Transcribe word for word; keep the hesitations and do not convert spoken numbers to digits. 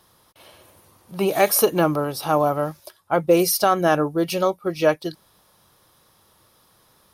The exit numbers, however, are based on that original projected